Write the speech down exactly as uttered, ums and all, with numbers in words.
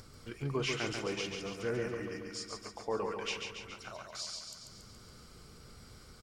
The English translation is a variant readings of the Quarto edition in italics.